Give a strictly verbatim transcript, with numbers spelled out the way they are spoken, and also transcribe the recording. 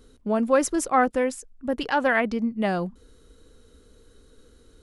One voice was Arthur's, but the other I didn't know.